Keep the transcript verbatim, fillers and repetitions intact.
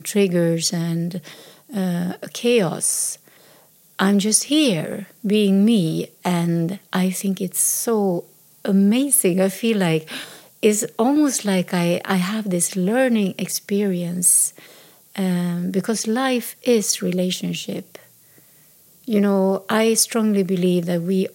triggers and uh, chaos. I'm just here being me, and I think it's so amazing. I feel like it's almost like I, I have this learning experience um, because life is relationship. You know, I strongly believe that we